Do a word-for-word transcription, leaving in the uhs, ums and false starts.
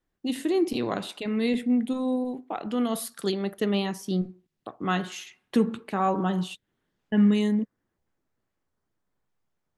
Diferente, e eu acho que é mesmo do, pá, do nosso clima, que também é assim, pá, mais tropical, mais ameno.